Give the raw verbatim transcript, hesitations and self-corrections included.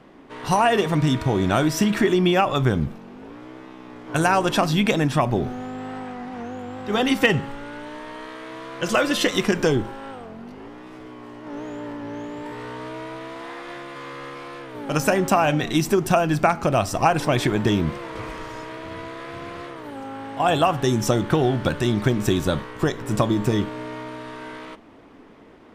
Hide it from people, you know. Secretly meet up with him. Allow the chance of you getting in trouble. Do anything. There's loads of shit you could do. At the same time, he still turned his back on us. I had a relationship with Dean. I love Dean, so cool, but Dean Quincy's a prick to Tommy T.